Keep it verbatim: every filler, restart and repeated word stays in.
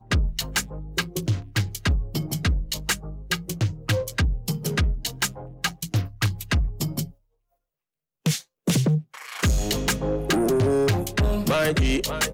My G,